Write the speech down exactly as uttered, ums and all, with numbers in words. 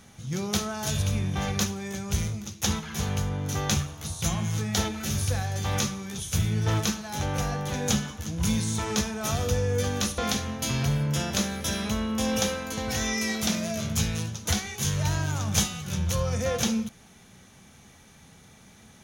Your eyes give you away. Something inside you is feeling like I do. We said all there is to baby, reach down and go ahead and